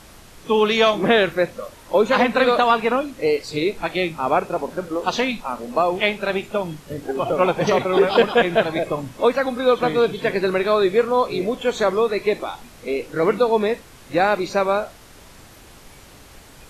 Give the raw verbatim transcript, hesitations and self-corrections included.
Tú, Leon. Perfecto. ¿Hoy ¿Has entrevistado a alguien hoy? Eh, sí. ¿A quién? A Bartra, por ejemplo. ¿Ah, sí? A Gumbau. Entrevistón. Entrevistón. No, no lo he escuchado, pero un entrevistón. Hoy se ha cumplido el plazo sí, de fichajes sí. del mercado de invierno y sí. mucho se habló de Kepa. Eh, Roberto Gómez ya avisaba...